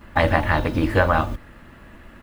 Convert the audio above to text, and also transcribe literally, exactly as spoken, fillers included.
iPad หายไปกี่เครื่องแล้ว